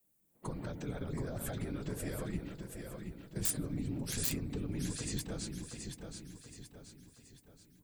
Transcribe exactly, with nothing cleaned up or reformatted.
Contarte la realidad, alguien nos decía hoy, es lo mismo, se siente lo mismo que si estás, si estás, si estás, si estás.